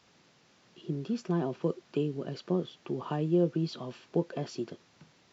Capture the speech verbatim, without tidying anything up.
in this line of work they were exposed to higher risk of work accidents